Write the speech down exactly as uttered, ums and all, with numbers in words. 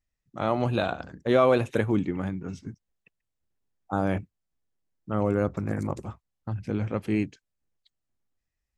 Hagamos la. Yo hago las tres últimas entonces. A ver, me voy a volver a poner el mapa. Vamos a hacerlo rapidito.